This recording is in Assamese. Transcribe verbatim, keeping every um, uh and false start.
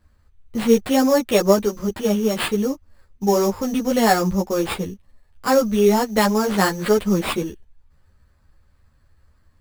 যেতিয়া মই কেবত উভতি আহি আছিলো বৰষুণ দিবলৈ আৰম্ভ কৰিছিল আৰু বিৰাট ডাঙৰ যানজঁট হৈছিল